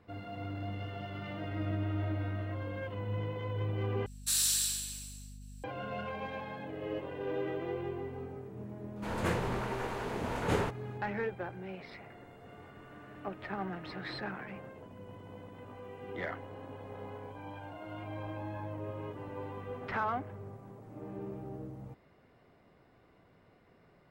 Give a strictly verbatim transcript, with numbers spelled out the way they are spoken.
I heard about Mace. Oh, Tom, I'm so sorry. Yeah. Tom?